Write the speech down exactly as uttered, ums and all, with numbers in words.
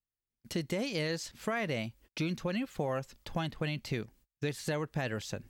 Today is Friday, June twenty-fourth, twenty twenty-two. This is Edward Patterson.